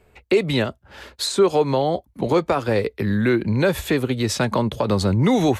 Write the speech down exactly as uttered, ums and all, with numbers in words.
Eh bien, ce roman reparaît le neuf février cinquante-trois dans un nouveau